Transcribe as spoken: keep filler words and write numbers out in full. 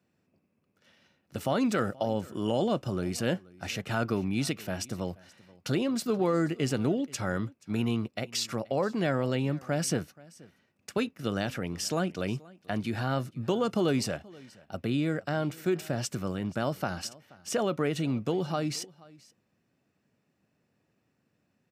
The founder of Lollapalooza, a Chicago music festival, claims the word is an old term meaning extraordinarily impressive. Tweak the lettering slightly and you have Bullapalooza, a beer and food festival in Belfast, celebrating Bull House